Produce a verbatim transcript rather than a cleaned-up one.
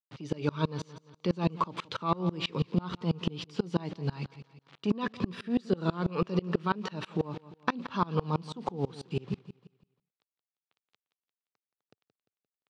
Dieser Johannes, der seinen Kopf traurig und nachdenklich zur Seite neigt. Die nackten Füße ragen unter dem Gewand hervor, ein paar Nummern zu groß eben.